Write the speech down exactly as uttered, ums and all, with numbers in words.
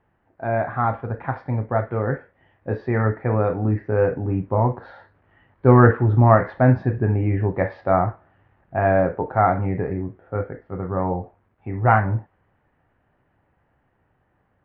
uh, had for the casting of Brad Dourif as serial killer Luther Lee Boggs. Dourif was more expensive than the usual guest star, uh, but Carter knew that he was perfect for the role. He rang